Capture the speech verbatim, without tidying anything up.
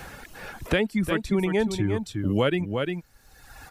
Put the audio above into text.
Thank you for Thank tuning, you for tuning into, into Wedding Wedding.